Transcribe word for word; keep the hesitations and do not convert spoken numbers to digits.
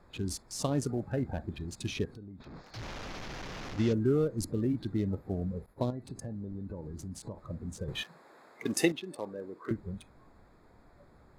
as sizable pay packages to ship the Legion. The allure is believed to be in the form of five to ten million dollars in stock compensation, contingent on their recruitment